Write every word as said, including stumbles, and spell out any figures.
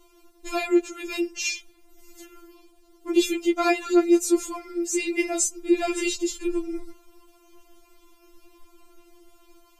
Pirates Revenge. Und ich finde die beiden hierzu vom Sehen der ersten Bilder richtig gelungen.